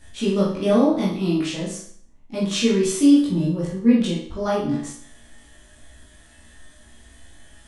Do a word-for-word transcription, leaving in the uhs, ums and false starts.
She looked ill and anxious, and she received me with rigid politeness.